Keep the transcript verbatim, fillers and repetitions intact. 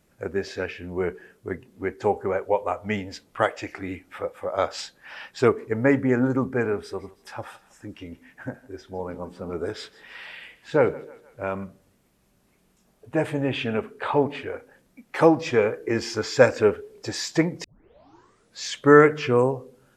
of this session, we're, we're, we're talking about what that means practically for, for us. So it may be a little bit of sort of tough thinking this morning on some of this. So, um, definition of culture. Culture is a set of distinct spiritual,